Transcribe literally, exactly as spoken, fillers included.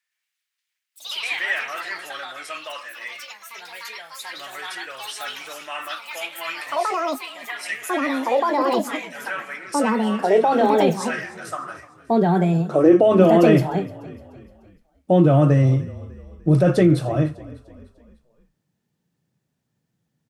自己人口先放，我哋滿心多謝你。希望佢知道神希望佢知道神造萬物幫安其實幫助我哋，幫助我哋，求你幫助我哋，幫助我哋，求你幫助我哋，幫助我哋活得精彩。